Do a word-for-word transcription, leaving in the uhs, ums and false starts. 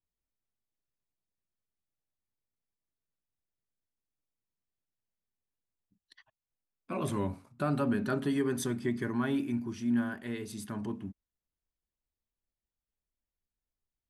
Non lo so, tanto vabbè, tanto io penso che, che ormai in cucina eh, esista un po' tutto.